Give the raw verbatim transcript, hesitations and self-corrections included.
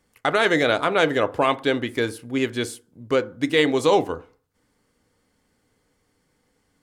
I'm not even gonna. I'm not even gonna prompt him because we have just. But the game was over.